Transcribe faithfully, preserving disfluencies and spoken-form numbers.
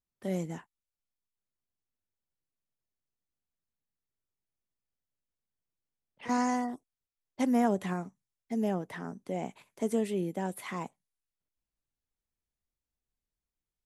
对的。它它没有汤，它没有汤，对，它就是一道菜。